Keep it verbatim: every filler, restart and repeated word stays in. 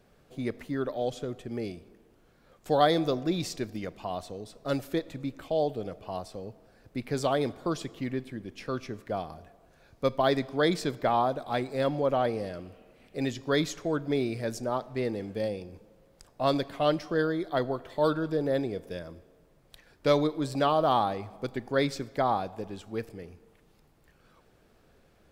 he appeared also to me. For I am the least of the apostles, unfit to be called an apostle, because I am persecuted through the church of God. But by the grace of God I am what I am, and his grace toward me has not been in vain. On the contrary, I worked harder than any of them, though it was not I, but the grace of God that is with me.